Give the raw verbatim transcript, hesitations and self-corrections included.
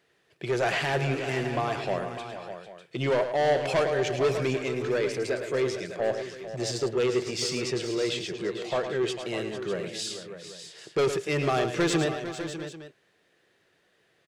because I have you in my heart. And you are all partners with me in grace. There's that phrase again. Paul, this is the way that he sees his relationship. We are partners in grace. Both in my imprisonment